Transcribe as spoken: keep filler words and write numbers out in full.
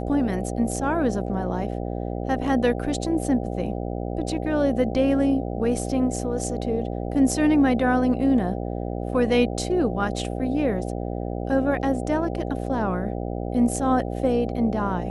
disappointments and sorrows of my life have had their Christian sympathy, particularly the daily, wasting solicitude concerning my darling Una, for they too watched for years over as delicate a flower and saw it fade and die.